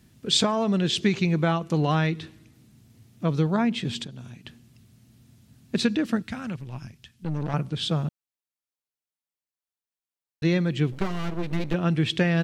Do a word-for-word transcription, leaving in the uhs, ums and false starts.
But Solomon is speaking about the light of the righteous tonight. It's a different kind of light than the light of the sun. The image of God, we need to understand